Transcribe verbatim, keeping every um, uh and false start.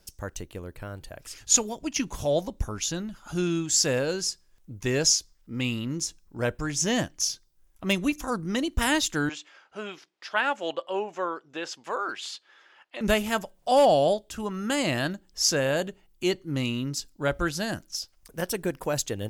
particular context. So what would you call the person who says this means represents? I mean, we've heard many pastors who've traveled over this verse, and they have all, to a man, said it means represents. That's a good question, and